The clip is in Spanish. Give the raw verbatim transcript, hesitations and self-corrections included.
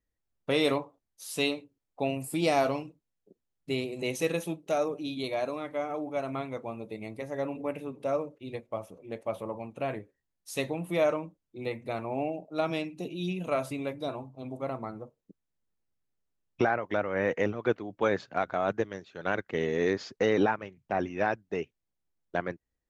pero se confiaron de, de ese resultado y llegaron acá a Bucaramanga cuando tenían que sacar un buen resultado y les pasó, les pasó lo contrario. Se confiaron, les ganó la mente y Racing les ganó en Bucaramanga. Claro, claro, es, es lo que tú pues acabas de mencionar, que es eh, la mentalidad de, la mentalidad.